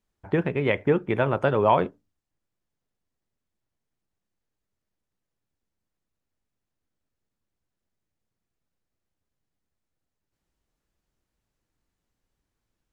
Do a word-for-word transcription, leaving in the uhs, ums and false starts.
trước hay cái dạt trước gì đó là tới đầu gối.